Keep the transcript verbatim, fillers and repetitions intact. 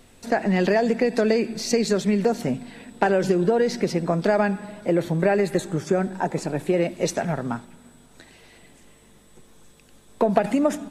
En el Real Decreto Ley seis barra dos mil doce para los deudores que se encontraban en los umbrales de exclusión a que se refiere esta norma. Compartimos